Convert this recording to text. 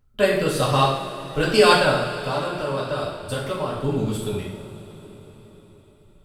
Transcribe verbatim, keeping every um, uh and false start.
టైంతో సహా ప్రతి ఆట కాలం తర్వాత జట్ల మార్పు ముగుస్తుంది.